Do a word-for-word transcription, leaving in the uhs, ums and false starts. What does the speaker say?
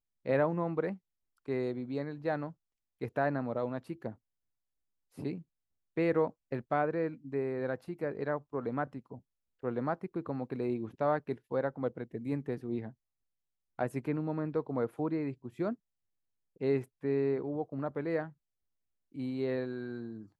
Era un hombre que vivía en el llano, que estaba enamorado de una chica, ¿sí? Pero el padre del- de, de la chica era problemático, problemático y como que le disgustaba que él fuera como el pretendiente de su hija. Así que en un momento como de furia y discusión, este, hubo como una pelea y